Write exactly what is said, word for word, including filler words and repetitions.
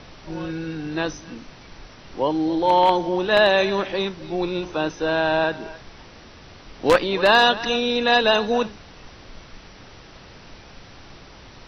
النسل والله لا يحب الفساد. وإذا قيل له